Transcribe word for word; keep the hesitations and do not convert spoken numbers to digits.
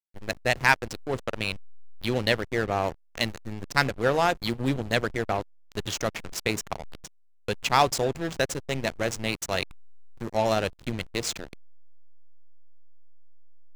That, that happens, of course, but I mean, you will never hear about, and in the time that we're alive, you, we will never hear about the destruction of space colonies. But child soldiers, that's a thing that resonates, like, through all out of human history.